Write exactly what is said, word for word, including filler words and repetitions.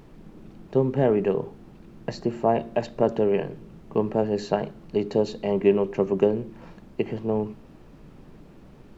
Domperidone Actified Expectorant Guaiphenesin Linctus and Gyno Travogen